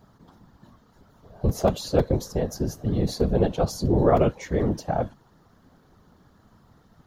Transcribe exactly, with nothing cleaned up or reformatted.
In such circumstances, the use of an adjustable rudder trim tab